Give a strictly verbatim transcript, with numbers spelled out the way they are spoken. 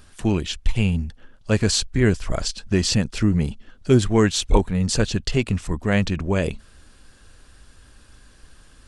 Foolish pain, like a spear thrust, they sent through me, those words spoken in such a taken-for-granted way.